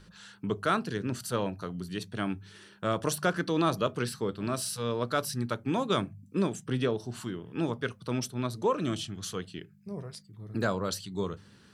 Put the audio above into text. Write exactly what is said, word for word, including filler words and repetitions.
бэккантри, ну, в целом, как бы здесь прям... Э, просто как это у нас, да, происходит? У нас э, локаций не так много, ну, в пределах Уфы. Ну, во-первых, потому что у нас горы не очень высокие. Ну, Уральские горы. Да, Уральские горы.